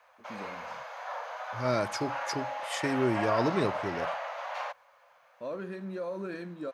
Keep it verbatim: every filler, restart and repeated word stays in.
Çok güzel. Ha çok çok şey böyle yağlı mı yapıyorlar? Abi hem yağlı hem yağ